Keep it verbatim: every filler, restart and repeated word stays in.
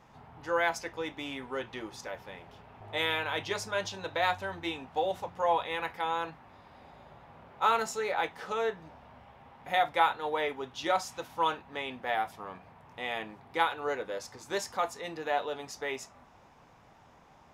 drastically be reduced, I think. And I just mentioned the bathroom being both a pro and a con. Honestly, I could have gotten away with just the front main bathroom and gotten rid of this, because this cuts into that living space